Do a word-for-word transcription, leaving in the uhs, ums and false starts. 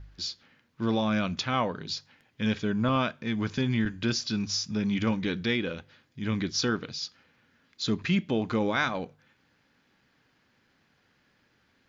rely on towers, and if they're not within your distance, then you don't get data, you don't get service. So people go out